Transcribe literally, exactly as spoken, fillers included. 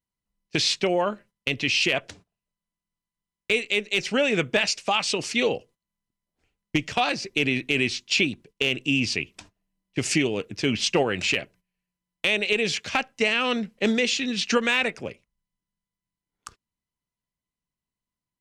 to store and to ship. It, it, it's really the best fossil fuel because it is it is cheap and easy to fuel to store and ship, and it has cut down emissions dramatically.